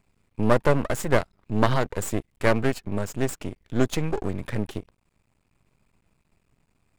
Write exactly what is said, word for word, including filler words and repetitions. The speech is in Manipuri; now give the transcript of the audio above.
ꯃꯇꯝ ꯑꯁꯤꯗ ꯃꯍꯥꯛ ꯑꯁꯤ ꯀꯦꯝꯕ꯭ꯔꯤꯖ ꯃꯖꯂꯤꯁꯀꯤ ꯂꯨꯆꯤꯡꯕ ꯑꯣꯏꯅ ꯈꯟꯈꯤ꯫